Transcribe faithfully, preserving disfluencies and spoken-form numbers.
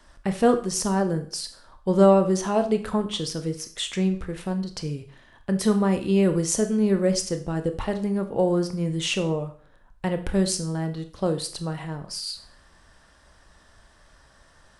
I felt the silence, although I was hardly conscious of its extreme profundity, until my ear was suddenly arrested by the paddling of oars near the shore, and a person landed close to my house.